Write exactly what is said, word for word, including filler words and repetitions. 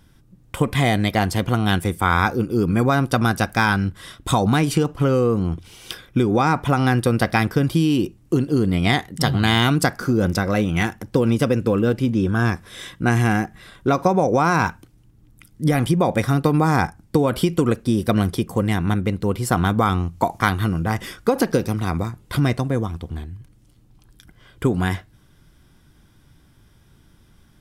ทดแทนในการใช้พลังงานไฟฟ้าอื่นๆไม่ว่าจะมาจากการเผาไหม้เชื้อเพลิงหรือว่าพลังงานจนจากการเคลื่อนที่อื่นๆอย่างเงี้ยจากน้ำจากเขื่อนจากอะไรอย่างเงี้ยตัวนี้จะเป็นตัวเลือกที่ดีมากนะฮะแล้วก็บอกว่าอย่างที่บอกไปข้างต้นว่าตัวที่ตุรกีกำลังคิดค้นเนี่ยมันเป็นตัวที่สามารถวางเกาะกลางถนนได้ก็จะเกิดคำถามว่าทำไมต้องไปวางตรงนั้นถูกไหม